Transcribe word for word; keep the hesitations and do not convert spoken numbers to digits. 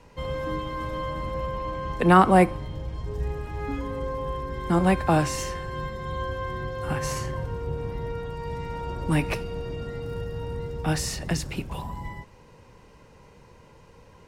But not like... Not like us. Us. Like... us as people.